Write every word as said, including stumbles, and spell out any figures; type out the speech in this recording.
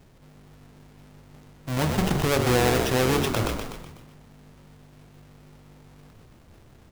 Мультики про белого человечка.